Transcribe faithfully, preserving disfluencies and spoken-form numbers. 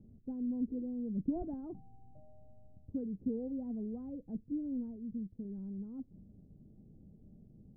Sun won't get in. We have a doorbell. Pretty cool. We have a light, a ceiling light you can turn on and off.